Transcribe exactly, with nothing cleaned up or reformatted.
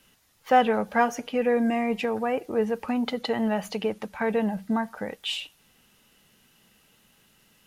Federal prosecutor Mary Jo White was appointed to investigate the pardon of Mark Rich.